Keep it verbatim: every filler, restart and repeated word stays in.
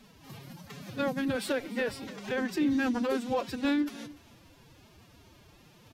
There'll be no second guessing. Every team member knows what to do.